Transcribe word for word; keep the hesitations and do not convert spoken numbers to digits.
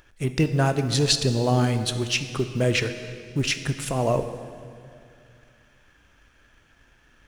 It did not exist in lines which he could measure, which he could follow.